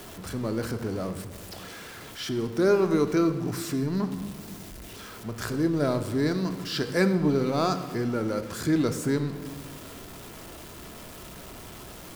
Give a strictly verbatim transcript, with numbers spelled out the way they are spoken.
מתחילים ללכת אליו. שיותר ויותר גופים מתחילים להבין שאין ברירה אלא להתחיל לשים